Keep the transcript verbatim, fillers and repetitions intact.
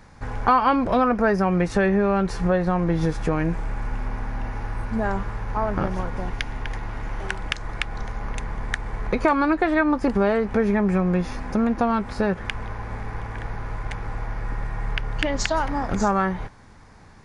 I'm, I'm gonna play zombie, so who wants to play zombie, just join. No, I want to play multiplayer. E calma, eu não quero jogar multiplayer e depois jogamos zombies. Também está-me a apetecer. Can start now. Tá bem.